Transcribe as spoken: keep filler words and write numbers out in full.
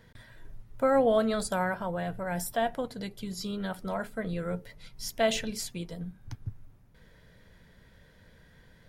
Pearl onions are, however, a staple to the cuisine of Northern Europe, especially Sweden.